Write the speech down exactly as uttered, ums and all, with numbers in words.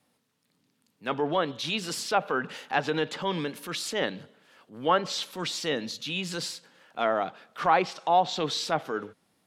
Number one, Jesus suffered as an atonement for sin. Once for sins. Jesus, or uh, Christ also suffered